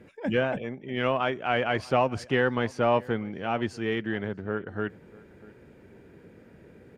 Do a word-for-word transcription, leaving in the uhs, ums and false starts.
Yeah, and you know, I, I I saw the scare myself, and obviously Adrian had heard heard